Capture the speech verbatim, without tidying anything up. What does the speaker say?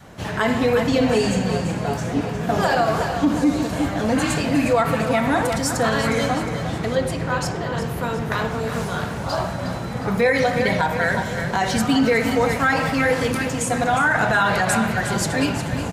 I'm here with the amazing Lindsay Crosby. Hello. And Lindsay, say who you are for the camera, just to where you're from. I'm Lindsay Crossman, and I'm from Brattleboro, Vermont. We're very lucky to have her. Uh, she's being very forthright here at the X P T seminar about uh, some of her history.